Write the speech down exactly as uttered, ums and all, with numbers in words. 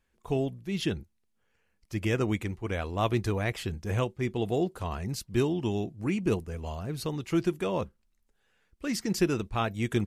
called Vision. Together we can put our love into action to help people of all kinds build or rebuild their lives on the truth of God. Please consider the part you can